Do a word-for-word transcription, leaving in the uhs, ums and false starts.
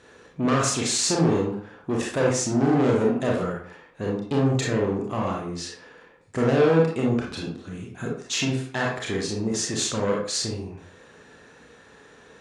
Master Simeon, with face meaner than ever and in-turning eyes, glared impotently at the chief actors in this historic scene.